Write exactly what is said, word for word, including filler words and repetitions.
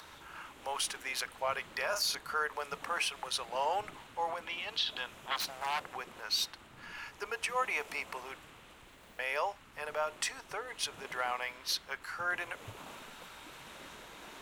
Most of these aquatic deaths occurred when the person was alone or when the incident was not witnessed. The majority of people who male and about two-thirds of the drownings occurred in